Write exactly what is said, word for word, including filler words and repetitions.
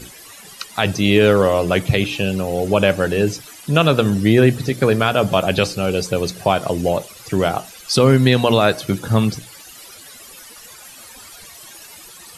idea or location or whatever it is. None of them really particularly matter, but I just noticed there was quite a lot throughout. So, Mere Modelites, we've come to